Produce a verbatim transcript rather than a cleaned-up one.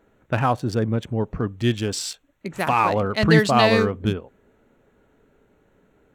the House is a much more prodigious exactly. filer, and pre-filer no, of bill.